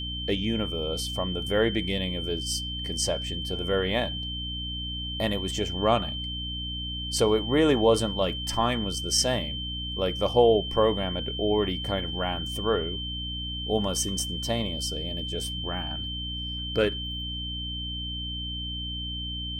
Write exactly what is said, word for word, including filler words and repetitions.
a universe from the very beginning of its conception to the very end. And it was just running. So it really wasn't like time was the same. Like the whole program had already kind of ran through almost instantaneously, and it just ran. But